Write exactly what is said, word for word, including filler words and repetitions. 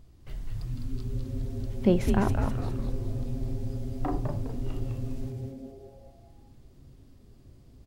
Face, Face up. up.